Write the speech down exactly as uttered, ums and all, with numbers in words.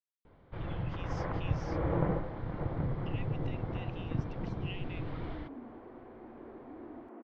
you know, he's, he's, I would think that he is declining